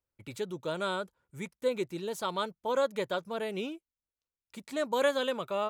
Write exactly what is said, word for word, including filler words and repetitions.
च्या दुकानांत विकतें घेतिल्लें सामान परत घेतात मरे न्ही? कितलें बरें जालें म्हाका.